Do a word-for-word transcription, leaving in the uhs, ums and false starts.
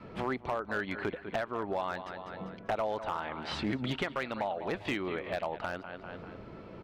every partner you could ever want at all times. You, you can't bring them all with you at all times.